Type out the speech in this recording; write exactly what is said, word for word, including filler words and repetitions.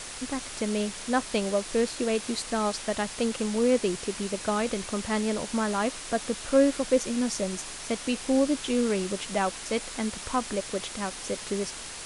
Back to me. Nothing will persuade you stars that I think him worthy to be the guide and companion of my life, but the proof of his innocence, set before the jury which doubts it, and the public which doubts it to this